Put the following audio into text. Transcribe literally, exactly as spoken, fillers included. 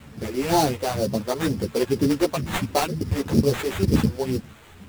venía en cada departamento, pero es que tienen que participar en estos procesos que son muy